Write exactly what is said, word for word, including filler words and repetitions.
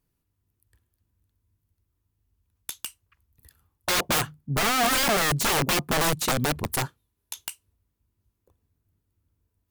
Ọkpa bụ ihe a na-eji agwa pụrụ iche emepụta.